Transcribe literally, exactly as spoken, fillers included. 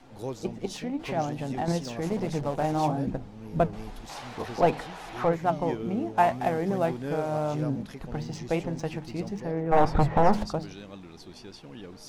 It's, it's really challenging and it's really difficult, I know. And, but, like, for example, me, I, I really like um, to participate in such activities. I really like sports because